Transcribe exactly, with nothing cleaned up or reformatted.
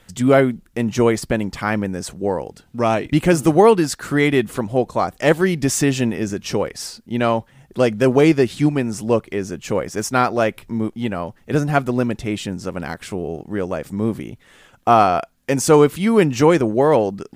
do I enjoy spending time in this world? Right. Because the world is created from whole cloth. Every decision is a choice, you know, like the way the humans look is a choice. It's not like, you know, it doesn't have the limitations of an actual real life movie. Uh, and so if you enjoy the world,